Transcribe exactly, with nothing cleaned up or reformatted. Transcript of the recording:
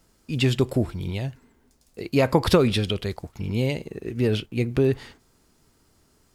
idziesz do kuchni, nie? Jako kto idziesz do tej kuchni, nie? Wiesz, jakby